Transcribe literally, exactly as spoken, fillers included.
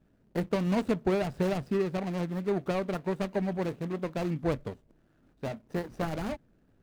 Esto no se puede hacer así de esa manera, tiene que buscar otra cosa como por ejemplo tocar impuestos. O sea, se, se hará